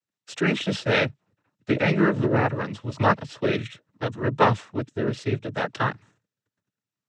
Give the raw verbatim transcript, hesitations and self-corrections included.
Strange to say, the anger of the Radwans was not assuaged by the rebuff which they received at that time.